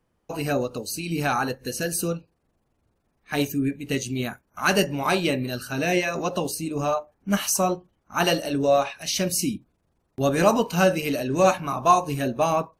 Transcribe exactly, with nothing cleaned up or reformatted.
وتوصيلها على التسلسل، حيث بتجميع عدد معين من الخلايا وتوصيلها نحصل على الألواح الشمسية. وبربط هذه الألواح مع بعضها البعض